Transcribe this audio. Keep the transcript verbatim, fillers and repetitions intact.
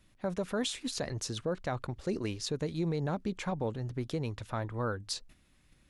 Have the first few sentences worked out completely so that you may not be troubled in the beginning to find words.